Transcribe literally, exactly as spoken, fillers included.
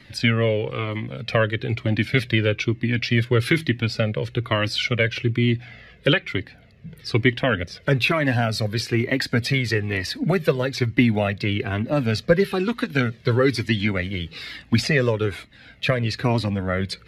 zero um, target in twenty fifty that should be achieved, where fifty percent of the cars should actually be electric. So big targets. And China has obviously expertise in this with the likes of B Y D and others. But if I look at the, the roads of the U A E, we see a lot of Chinese cars on the roads.